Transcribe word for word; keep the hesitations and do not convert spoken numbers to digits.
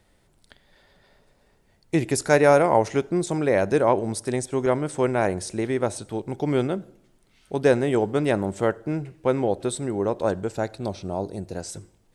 Yrkeskarriere avslutten som leder av omstillingsprogrammet for næringslivet i Vestre Toten kommune, og denne jobben gjennomførte den på en måte som gjorde at arbeidet fikk nasjonal interesse.